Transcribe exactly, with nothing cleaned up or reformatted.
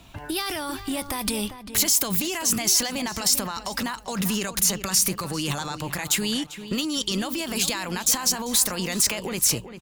Jaro je tady. Přesto výrazné slevy na plastová okna od výrobce Plastikovo Jihlava pokračují, nyní i nově ve Žďáru nad Sázavou Strojírenské ulici.